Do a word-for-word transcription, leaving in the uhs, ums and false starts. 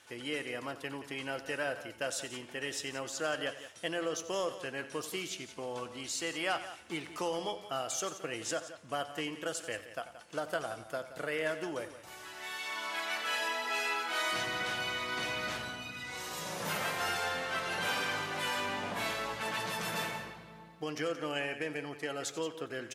che ieri ha mantenuto inalterati i tassi di interesse in Australia, e nello sport, nel posticipo di Serie A, il Como a sorpresa batte in trasferta l'Atalanta tre a due. Buongiorno e benvenuti all'ascolto del